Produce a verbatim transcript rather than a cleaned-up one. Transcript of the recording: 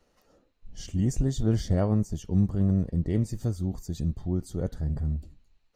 Schließlich will Sharon sich umbringen, indem sie versucht, sich im Pool zu ertränken.